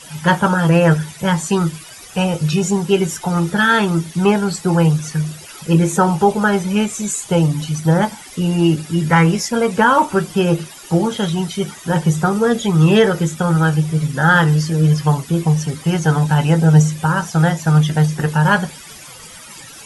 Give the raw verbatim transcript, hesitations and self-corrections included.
Gato amarelo é assim, é, dizem que eles contraem menos doença. Eles são um pouco mais resistentes, né? E, e daí isso é legal, porque, poxa, a gente, a questão não é dinheiro, a questão não é veterinário, isso eles vão ter com certeza, eu não estaria dando esse passo, né? Se eu não estivesse preparada.